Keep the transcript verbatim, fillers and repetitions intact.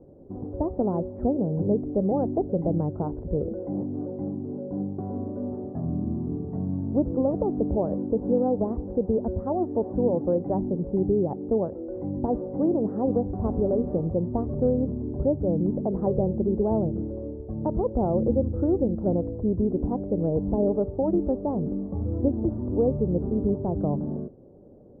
Specialized training makes them more efficient than microscopy. With global support, the HERO W A S could be a powerful tool for addressing T B at source by screening high-risk populations in factories, prisons, and high-density dwellings. Apopo is improving clinics' T B detection rates by over forty percent. This is breaking the T B cycle.